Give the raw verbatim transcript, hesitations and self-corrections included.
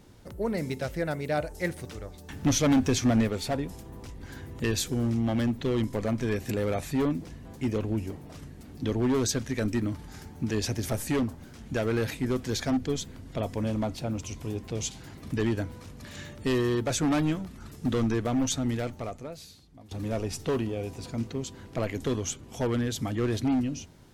Una invitación a mirar el futuro. No solamente es un aniversario, es un momento importante de celebración y de orgullo. De orgullo de ser tricantino, de satisfacción de haber elegido Tres Cantos para poner en marcha nuestros proyectos de vida. Eh, va a ser un año donde vamos a mirar para atrás, vamos a mirar la historia de Tres Cantos para que todos, jóvenes, mayores, niños,